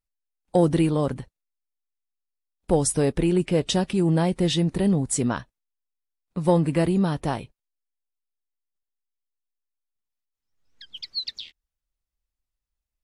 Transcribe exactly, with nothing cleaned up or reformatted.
Audre Lorde. Postoje prilike čak i u najtežim trenucima. Wangari Maathai.